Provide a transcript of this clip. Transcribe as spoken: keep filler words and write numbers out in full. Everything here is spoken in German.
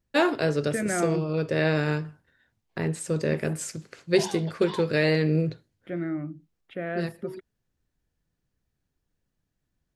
Ja, also das ist Genau, so der, eins so der ganz wichtigen kulturellen genau. Jazz, das Merkmale.